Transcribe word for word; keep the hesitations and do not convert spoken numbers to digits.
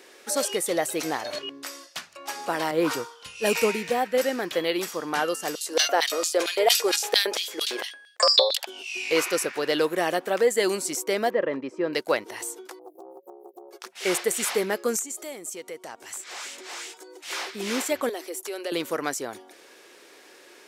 que se le asignaron. Para ello, la autoridad debe mantener informados a los ciudadanos de manera constante y fluida. Esto se puede lograr a través de un sistema de rendición de cuentas. Este sistema consiste en siete etapas. Inicia con la gestión de la información.